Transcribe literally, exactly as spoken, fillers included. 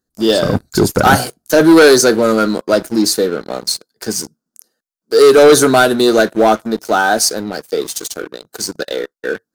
Yeah, so I, February is like one of my like least favorite months because it always reminded me of like walking to class and my face just hurting because of the air.